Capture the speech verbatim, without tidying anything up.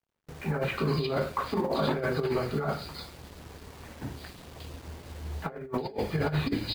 東黒部が靴をあしらえておりますが、太陽を照らし、